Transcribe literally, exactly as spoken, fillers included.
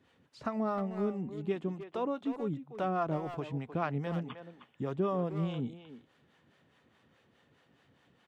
상황은 이게 좀 떨어지고 있다라고 보십니까? 아니면 여전히